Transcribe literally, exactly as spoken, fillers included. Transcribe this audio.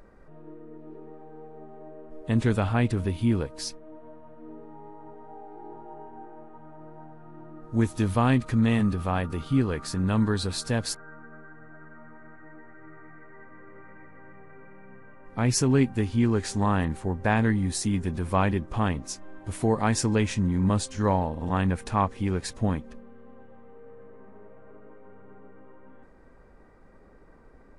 Enter the height of the helix. With divide command, divide the helix in numbers of steps. Isolate the helix line. For batter you see the divided points. Before isolation you must draw a line of top helix point.